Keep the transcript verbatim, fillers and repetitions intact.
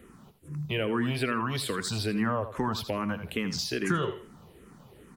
you know, we're using our resources, and you're a correspondent in Kansas City. True.